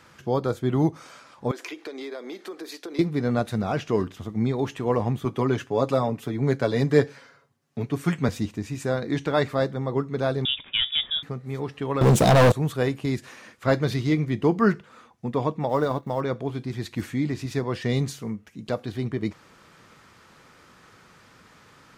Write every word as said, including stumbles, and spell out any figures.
Sport als wie du. Aber es kriegt dann jeder mit und das ist dann irgendwie der Nationalstolz. Man sagt, wir Osttiroler haben so tolle Sportler und so junge Talente und da fühlt man sich. Das ist ja österreichweit, wenn man Goldmedaille und wir Osttiroler, wenn es einer aus unserer Ecke ist, freut man sich irgendwie doppelt und da hat man alle, hat man alle ein positives Gefühl. Es ist ja was Schönes und ich glaube, deswegen bewegt